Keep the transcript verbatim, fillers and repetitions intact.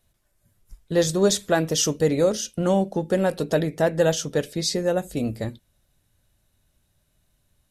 Les dues plantes superiors no ocupen la totalitat de la superfície de la finca.